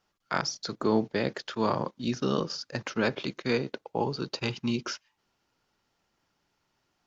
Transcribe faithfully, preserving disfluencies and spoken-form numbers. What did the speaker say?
us to go back to our easels and replicate all the techniques